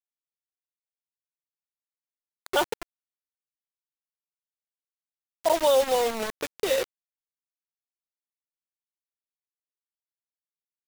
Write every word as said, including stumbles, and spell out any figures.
어머, 어머, 어머.